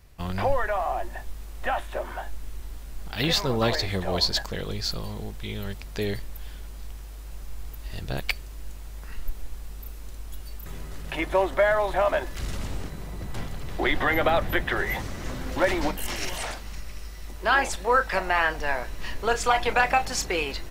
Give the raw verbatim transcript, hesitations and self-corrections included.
Oh no. Pour it on. Dust 'em. I usually like to hear voices clearly, so it will be right there. And back. Keep those barrels humming. We bring about victory. Ready with... Nice work, Commander. Looks like you're back up to speed.